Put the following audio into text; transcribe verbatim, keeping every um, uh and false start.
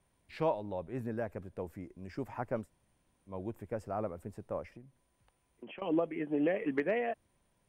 ان شاء الله باذن الله يا كابتن توفيق نشوف حكم موجود في كاس العالم ألفين وستة وعشرين؟ ان شاء الله باذن الله. البدايه